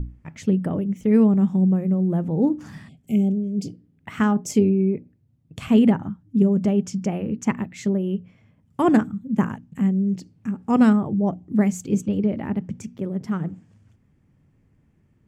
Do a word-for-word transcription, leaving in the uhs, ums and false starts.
actually going through on a hormonal level, and how to cater your day-to-day to actually honor that and uh, honor what rest is needed at a particular time.